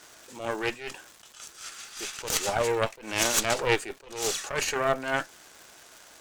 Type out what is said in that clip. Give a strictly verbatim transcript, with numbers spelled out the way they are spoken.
more rigid. Just put a wire up in there, and that way if you put a little pressure on there,